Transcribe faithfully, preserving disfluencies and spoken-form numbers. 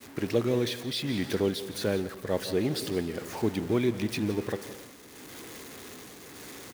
Предлагалось усилить роль специальных прав заимствования в ходе более длительного процесса.